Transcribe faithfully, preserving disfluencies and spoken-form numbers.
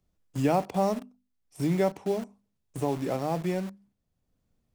Japan, Singapur, Saudi-Arabien